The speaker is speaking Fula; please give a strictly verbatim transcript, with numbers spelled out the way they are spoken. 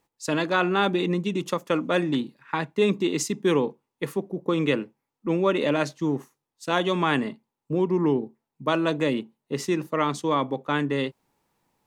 Senegal naɓe ene jiɗi coftal ɓalli ha tengti e sippiro e fukku koyngel ɗum waɗi Elas Diouf, Sadio Mane, Modou Lo, Balla Gaye e Sil François Bocandé.